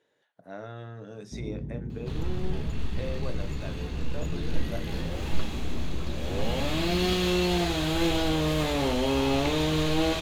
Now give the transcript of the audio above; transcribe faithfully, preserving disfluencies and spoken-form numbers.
Ah, sí, en Perú, eh, bueno, claro, en Estados Unidos acá tenemos